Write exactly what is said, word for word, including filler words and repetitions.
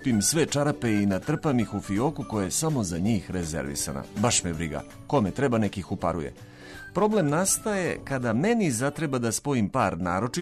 Pim sve čarape i natrpam ih u fioku koja je samo za njih rezervisana. Baš me briga. Kome treba nekih uparuje. Problem nastaje kada meni zatreba da spojim par naročitih